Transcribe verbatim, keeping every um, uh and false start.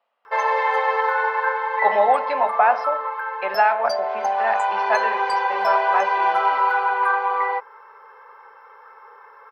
Como último paso, el agua se filtra y sale del sistema más limpio.